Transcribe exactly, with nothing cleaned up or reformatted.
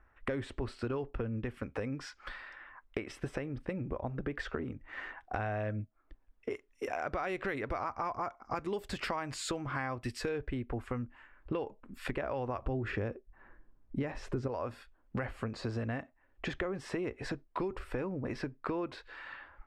Ghostbusted up and different things. It's the same thing, but on the big screen. Um, it, yeah, but I agree. But I, I, I'd love to try and somehow deter people from, look, forget all that bullshit. Yes, there's a lot of references in it. Just go and see it. It's a good film. It's a good...